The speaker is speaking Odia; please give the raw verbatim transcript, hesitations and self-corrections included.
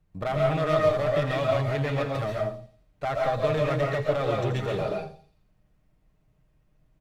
ବ୍ରାହ୍ମଣର ଘରଟି ନ ଭାଙ୍ଗିଲେ ମଧ୍ୟ ତା କଦଳୀ ବାଡ଼ିଟା ପୁରା ଉଜୁଡ଼ି ଗଲା।